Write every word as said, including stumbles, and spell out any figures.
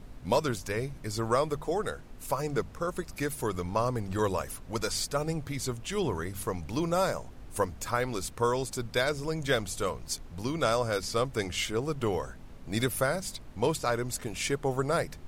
Mother's Day is around the corner. Find the perfect gift for the mom in your life with a stunning piece of jewelry from Blue Nile. From timeless pearls to dazzling gemstones, Blue Nile has something she'll adore. Need it fast? Most items can ship overnight.